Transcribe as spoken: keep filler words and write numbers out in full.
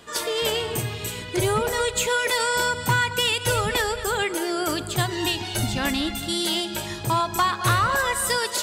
ऋणु छुड़ु पाते गुड़ु गुड़ु छंदे जणे किए अबा आसुछ